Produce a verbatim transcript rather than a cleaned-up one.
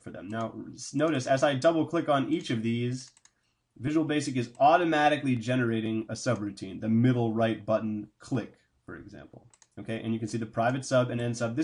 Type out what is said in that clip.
for them. Now, notice as I double click on each of these, Visual Basic is automatically generating a subroutine, the middle right button click, for example. Okay, and you can see the private sub and end sub. This